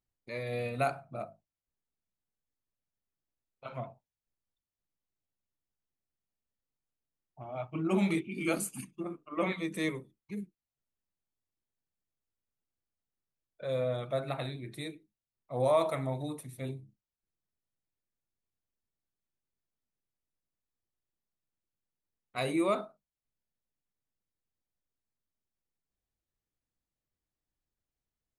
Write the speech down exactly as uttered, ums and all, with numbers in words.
إيه لا لا. طبعا. آه كلهم بيطيروا يا اسطى كلهم بيطيروا. آه بدلة حديد بيطير. هو اه كان موجود في الفيلم. ايوه.